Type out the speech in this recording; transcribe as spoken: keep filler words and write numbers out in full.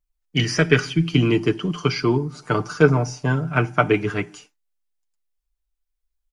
Il s'aperçut qu'il n'était autre chose qu'un très ancien alphabet grec.